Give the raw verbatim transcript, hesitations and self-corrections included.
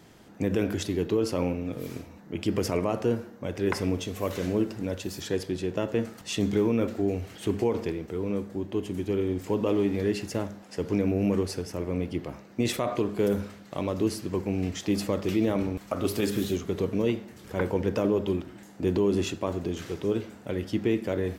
ne dăm câștigători sau un echipă salvată. Mai trebuie să muncim foarte mult în aceste șaisprezece etape și împreună cu suporterii, împreună cu toți iubitorii fotbalului din Reșița, să punem umărul să salvăm echipa. Nici faptul că am adus, după cum știți foarte bine, am adus treisprezece jucători noi, care completa lotul de douăzeci și patru de jucători al echipei, care